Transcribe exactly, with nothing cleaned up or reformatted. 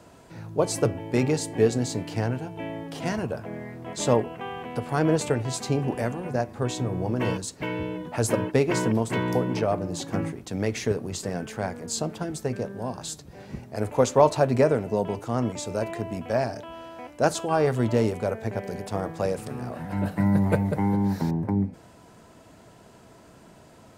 What's the biggest business in Canada? Canada. So the Prime Minister and his team, whoever that person or woman is, has the biggest and most important job in this country to make sure that we stay on track. And sometimes they get lost. And of course, we're all tied together in a global economy, so that could be bad. That's why every day you've got to pick up the guitar and play it for an hour.